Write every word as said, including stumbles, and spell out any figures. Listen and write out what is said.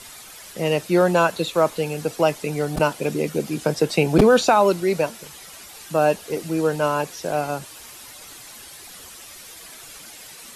And if you're not disrupting and deflecting, you're not going to be a good defensive team. We were solid rebounding, but it, we were not uh,